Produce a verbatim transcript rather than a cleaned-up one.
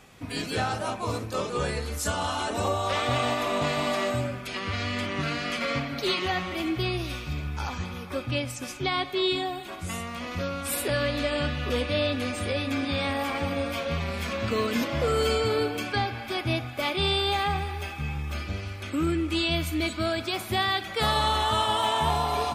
Pillada por todo el salón. Quiero aprender algo que sus labios solo pueden enseñar. Con un poco de tarea, un diez me voy a sacar.